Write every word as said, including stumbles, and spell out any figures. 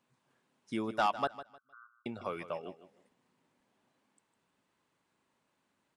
要搭乜嘢先去到